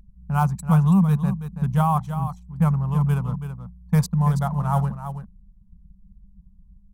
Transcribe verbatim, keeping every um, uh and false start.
And I was explaining a little bit that to Josh, was telling him a little bit of a testimony about when I went